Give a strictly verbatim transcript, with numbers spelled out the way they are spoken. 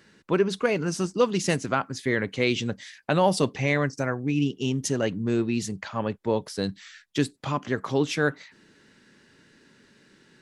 But it was great. And there's this lovely sense of atmosphere and occasion. And also parents that are really into like movies and comic books and just popular culture.